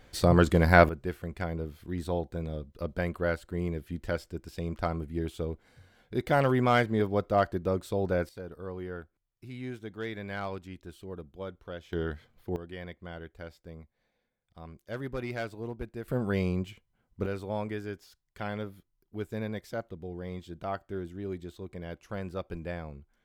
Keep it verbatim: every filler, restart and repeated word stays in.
Summer's going to have a different kind of result than a, a bent grass green if you test at the same time of year. So it kind of reminds me of what Doctor Doug Soldat said earlier. He used a great analogy to sort of blood pressure for organic matter testing. Um, everybody has a little bit different range, but as long as it's kind of within an acceptable range, the doctor is really just looking at trends up and down.